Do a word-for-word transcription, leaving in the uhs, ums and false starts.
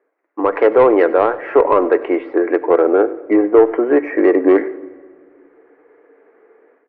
Makedonya'da şu andaki işsizlik oranı yüzde otuz üç virgül